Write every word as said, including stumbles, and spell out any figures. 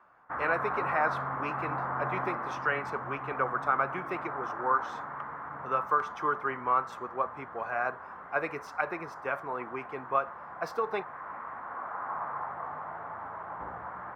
And I think it has weakened. I do think the strains have weakened over time. I do think it was worse the first two or three months with what people had. I think it's I think it's definitely weakened, but I still think